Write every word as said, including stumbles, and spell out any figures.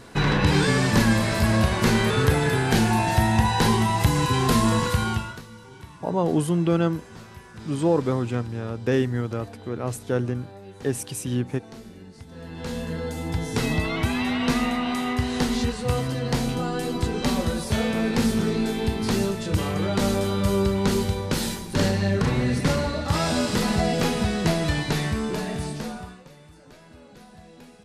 Ama uzun dönem zor be hocam ya. Değmiyordu artık böyle askerliğin eskisi gibi pek.